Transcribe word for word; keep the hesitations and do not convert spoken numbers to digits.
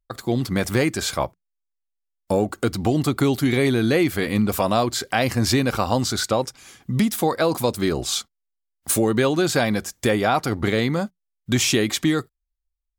komt met wetenschap. Ook het bonte culturele leven in de vanouds eigenzinnige Hansestad biedt voor elk wat wils. Voorbeelden zijn het Theater Bremen, de Shakespeare